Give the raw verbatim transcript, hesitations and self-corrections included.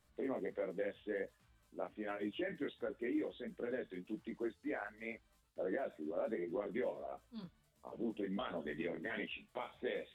prima che perdesse la finale di Champions, perché io ho sempre detto in tutti questi anni, ragazzi, guardate che Guardiola mm. ha avuto in mano degli organici pazzeschi,